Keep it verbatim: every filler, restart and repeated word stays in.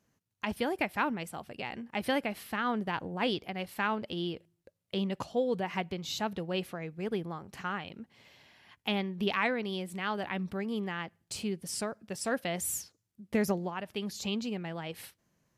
I feel like I found myself again. I feel like I found that light, and I found a a Nicole that had been shoved away for a really long time. And the irony is now that I'm bringing that to the sur- the surface, there's a lot of things changing in my life